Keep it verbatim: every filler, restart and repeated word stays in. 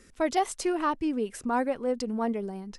For just two happy weeks, Margaret lived in Wonderland.